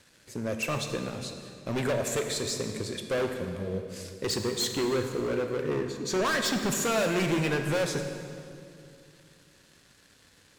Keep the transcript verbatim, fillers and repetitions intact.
and their trust in us, and we've got to fix this thing because it's broken, or it's a bit skeweth, or whatever it is. So I actually prefer leading in adversity.